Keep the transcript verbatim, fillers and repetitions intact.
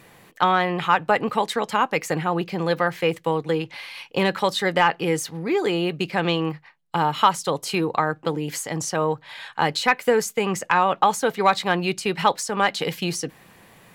on hot-button cultural topics and how we can live our faith boldly in a culture that is really becoming uh, hostile to our beliefs. And so uh, check those things out. Also, if you're watching on YouTube, helps so much if you subscribe.